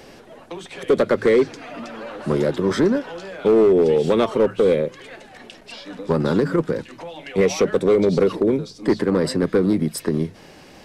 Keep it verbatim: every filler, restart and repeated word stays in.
Хто така Кейт? Моя дружина? О, вона хропе. Вона не хропе. Я що, по-твоєму, брехун? Ти тримайся на певній відстані.